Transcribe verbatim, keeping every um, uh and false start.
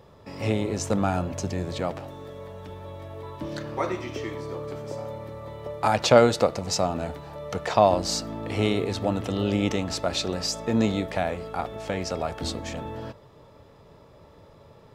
He is the man to do the job. Why did you choose Doctor Fasano? I chose Doctor Fasano because he is one of the leading specialists in the U K at vaso liposuction.